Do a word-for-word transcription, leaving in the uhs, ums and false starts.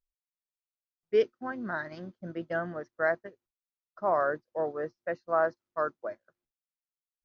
Bitcoin mining can be done with graphics cards or with specialized hardware.